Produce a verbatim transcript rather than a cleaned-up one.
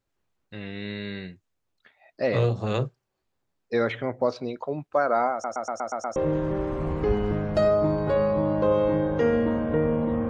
Hum, é, Aham. eu acho que eu não posso nem comparar